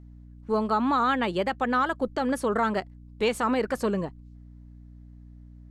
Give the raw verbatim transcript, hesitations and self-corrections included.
உங்க அம்மா நான் எதை பண்ணாலும் குத்தம்னு சொல்றாங்க. பேசாம இருக்க சொல்லுங்க.